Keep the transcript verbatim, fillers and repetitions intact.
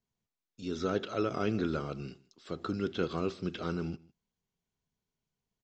Ihr seid alle eingeladen, verkündete Ralf mit einem